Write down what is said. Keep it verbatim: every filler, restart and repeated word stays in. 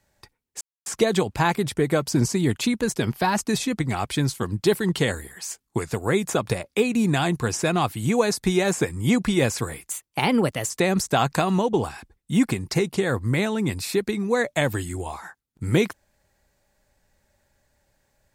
Schedule package pickups and see your cheapest and fastest shipping options from different carriers. With rates up to eighty-nine percent off U S P S and U P S rates. And with the Stamps dot com mobile app, you can take care of mailing and shipping wherever you are. Make